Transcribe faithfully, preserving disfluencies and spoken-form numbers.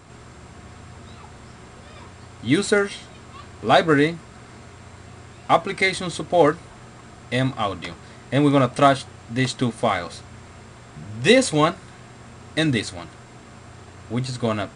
Users, library, application support, and audio. And we're gonna trash these two files, this one and this one, which is gonna